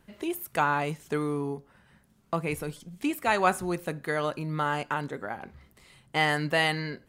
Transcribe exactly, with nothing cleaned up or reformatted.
This guy through, okay, so he, this guy was with a girl in my undergrad. And then